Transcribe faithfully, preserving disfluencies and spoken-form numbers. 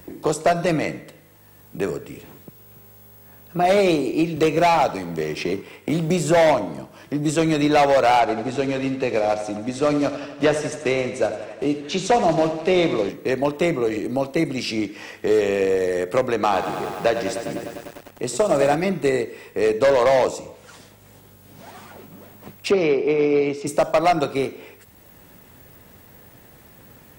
costantemente, devo dire. Ma è il degrado invece, il bisogno, il bisogno di lavorare, il bisogno di integrarsi, il bisogno di assistenza. E ci sono molteplici, molteplici, molteplici eh, problematiche da gestire e sono veramente eh, dolorosi. C'è, eh, si sta parlando che